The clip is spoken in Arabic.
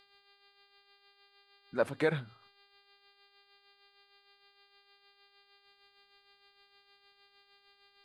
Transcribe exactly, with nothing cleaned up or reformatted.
لا فاكرها.